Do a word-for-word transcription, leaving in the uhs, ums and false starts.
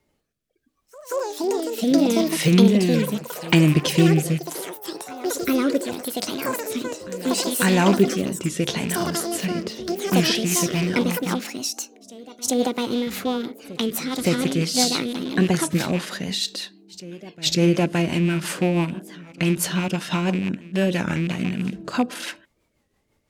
Finde, finde einen bequemen Sitz. Erlaube dir diese kleine Auszeit. Erlaube dir diese kleine Auszeit. Und schließe deine Augen. Am besten aufrecht. Stell dir dabei einmal vor, ein zartes Haar würde an am besten aufrecht. Stell dir dabei einmal vor, ein zarter Faden würde an deinem Kopf